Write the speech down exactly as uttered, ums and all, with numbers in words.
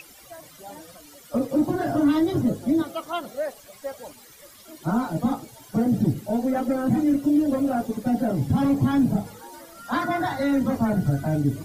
Urhanyuze ah apa pensi ogu ya berarti ini kunjung enggak kita cari cari kansa ada enggak yang berkansa tadi